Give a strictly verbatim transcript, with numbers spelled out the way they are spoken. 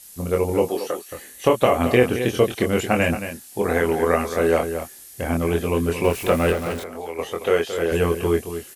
kaksikymmentäluvun lopussa. Sotahan tietysti sotki myös hänen urheiluuransa ja, ja hän oli silloin myös lottana ja kansanhuollossa töissä ja joutui